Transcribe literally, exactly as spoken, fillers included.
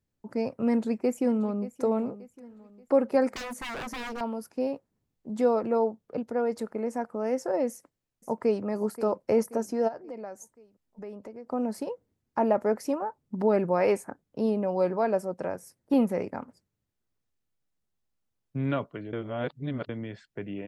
que me enriqueció un montón porque alcancé, o sea, digamos que yo lo, el provecho que le saco de eso es, ok, me gustó esta ciudad de las veinte que conocí, a la próxima vuelvo a esa y no vuelvo a las otras quince digamos. No, pues yo tengo una vez ni más de mi experiencia.